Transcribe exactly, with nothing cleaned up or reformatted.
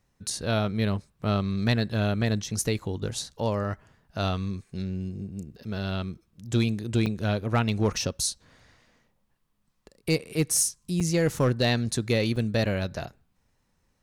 um, you know, um, manage, uh, managing stakeholders or um, um, doing doing uh, running workshops. It, it's easier for them to get even better at that.